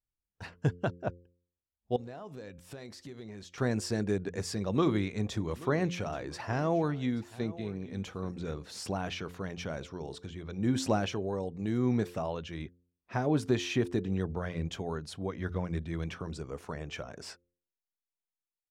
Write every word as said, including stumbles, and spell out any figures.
Well, now that Thanksgiving has transcended a single movie into a franchise, how are you thinking in terms of slasher franchise rules? Because you have a new slasher world, new mythology. How has this shifted in your brain towards what you're going to do in terms of a franchise?